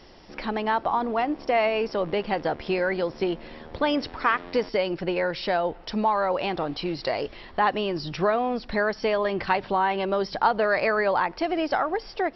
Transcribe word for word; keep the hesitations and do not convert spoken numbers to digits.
Coming up on Wednesday, so a big heads up here. You'll see planes practicing for the air show tomorrow and on Tuesday. That means drones, parasailing, kite flying, and most other aerial activities are restricted.